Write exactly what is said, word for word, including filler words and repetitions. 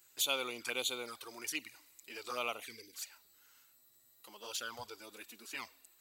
de los intereses de nuestro municipio y de toda la región de Murcia, como todos sabemos, desde otra institución.